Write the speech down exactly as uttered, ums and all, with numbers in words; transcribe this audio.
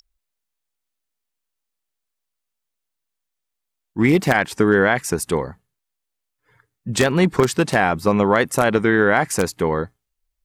Reattach the rear access door. Gently push the tabs on the right side of the rear access door